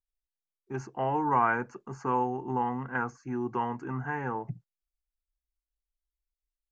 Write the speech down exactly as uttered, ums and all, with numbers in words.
is all right so long as you don't inhale.